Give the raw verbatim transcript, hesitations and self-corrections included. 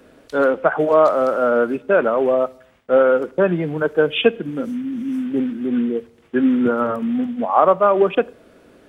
فحوى رسالة. وثانيا هناك شتم للمعارضة وشتم